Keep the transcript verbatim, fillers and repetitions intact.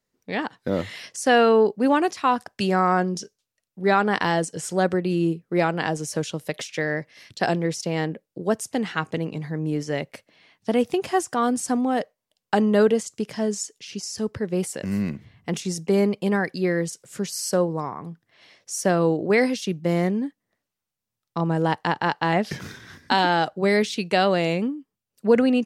Yeah. yeah. So we want to talk beyond Rihanna as a celebrity, Rihanna as a social fixture, to understand what's been happening in her music that I think has gone somewhat unnoticed because she's so pervasive mm. and she's been in our ears for so long. So where has she been all my life? Uh, uh, uh, where is she going? What do we need